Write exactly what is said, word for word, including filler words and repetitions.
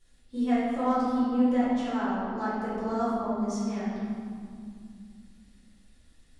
He had thought he knew that child like the glove on his hand.